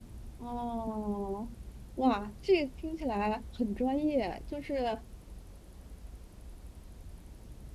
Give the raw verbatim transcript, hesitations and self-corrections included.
哦，哇，这个听起来很专业，就是